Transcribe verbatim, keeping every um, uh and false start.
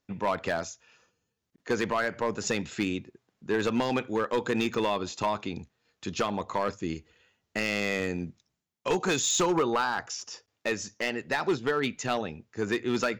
broadcast because they brought both the same feed. There's a moment where Oka Nikolov is talking to John McCarthy, and Oka is so relaxed, as and it, that was very telling because it, it was like